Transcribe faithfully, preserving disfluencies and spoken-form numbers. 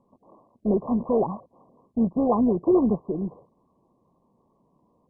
没看出来，你居然有这样的实力。